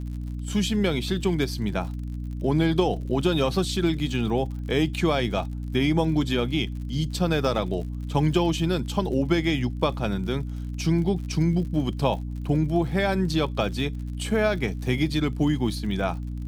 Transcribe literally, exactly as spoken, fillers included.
수십 명이 실종됐습니다. 오늘도 오전 여섯 시를 기준으로 에이큐아이가 내이멍구 지역이 이천에 달하고 정저우시는 천오백에 육박하는 등 중국 중북부부터 동부 해안 지역까지 최악의 대기질을 보이고 있습니다.